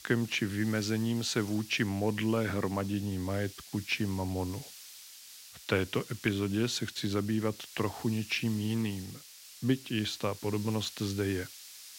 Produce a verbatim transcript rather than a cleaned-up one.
či vymezením se vůči modle hromadění majetku či mamonu. V této epizodě se chci zabývat trochu něčím jiným, byť jistá podobnost zde je.